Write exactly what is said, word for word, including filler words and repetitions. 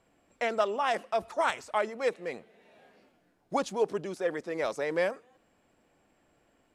and the life of Christ. Are you with me? Which will produce everything else. Amen.